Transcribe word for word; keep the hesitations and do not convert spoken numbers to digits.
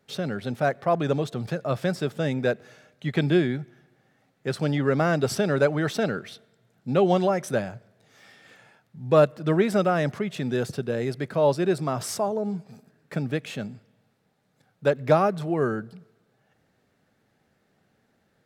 sinners. In fact, probably the most offensive thing that you can do is when you remind a sinner that we are sinners. No one likes that. But the reason that I am preaching this today is because it is my solemn conviction that God's Word